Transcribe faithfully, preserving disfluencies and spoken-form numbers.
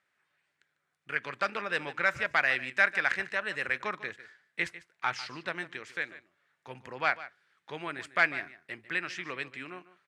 recortando la democracia para evitar que la gente hable de recortes. Es absolutamente obsceno comprobar cómo en España, en pleno siglo veintiuno,